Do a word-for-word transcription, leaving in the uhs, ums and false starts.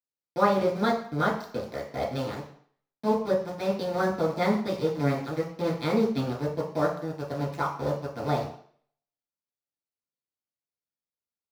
Why, it is much, much different, said Nan. Hopeless of making one so densely ignorant understand anything of the proportions of the metropolis of the lake.